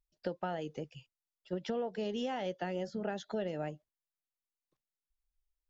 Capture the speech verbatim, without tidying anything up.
topa daiteke, txotxolokeria eta gezur asko ere bai.